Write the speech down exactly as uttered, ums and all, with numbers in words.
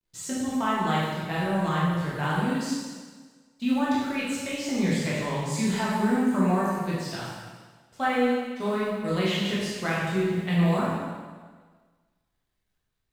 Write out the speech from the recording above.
Simplify life to better align with your values? Do you want to create space in your schedule so you have room for more of the good stuff? Play, joy, relationships, gratitude, and more?